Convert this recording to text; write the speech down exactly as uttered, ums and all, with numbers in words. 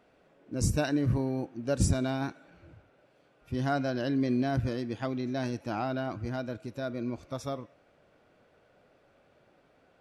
نستأنف درسنا في هذا العلم النافع بحول الله تعالى في هذا الكتاب المختصر